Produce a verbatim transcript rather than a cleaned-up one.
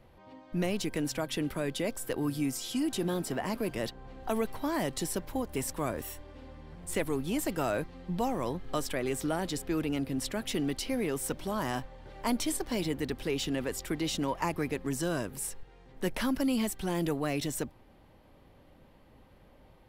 Major construction projects that will use huge amounts of aggregate are required to support this growth. Several years ago, Boral, Australia's largest building and construction materials supplier, anticipated the depletion of its traditional aggregate reserves. The company has planned a way to support